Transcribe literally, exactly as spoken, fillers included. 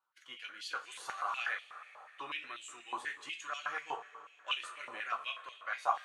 کی ہمیشہ غصہ آ رہا ہے. تم ان منصوبوں سے جی چرا رہے ہو اور اس پر میرا وقت اور پیسہ